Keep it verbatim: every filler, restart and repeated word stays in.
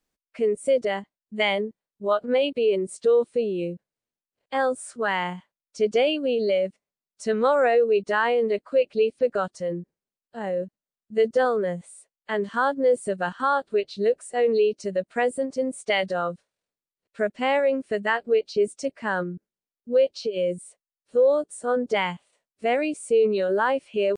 Consider, then, what may be in store for you elsewhere. Today we live, tomorrow we die and are quickly forgotten. Oh, the dullness and hardness of a heart which looks only to the present instead of preparing for that which is to come, which is thoughts on death. Very soon your life here